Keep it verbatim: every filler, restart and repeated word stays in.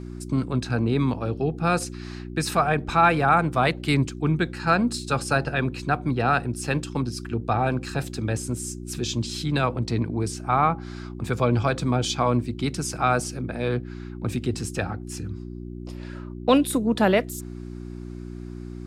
Unternehmen Europas, bis vor ein paar Jahren weitgehend unbekannt, doch seit einem knappen Jahr im Zentrum des globalen Kräftemessens zwischen China und den U S A. Und wir wollen heute mal schauen, wie geht es A S M L und wie geht es der Aktie. Und zu guter Letzt